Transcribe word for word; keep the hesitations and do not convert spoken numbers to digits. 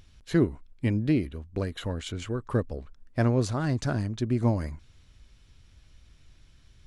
Two, indeed, of Blake's horses were crippled, and it was high time to be going.